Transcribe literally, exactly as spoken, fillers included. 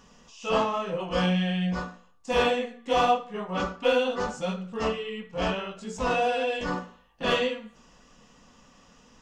Shy away, take up your weapons and prepare to slay. Aim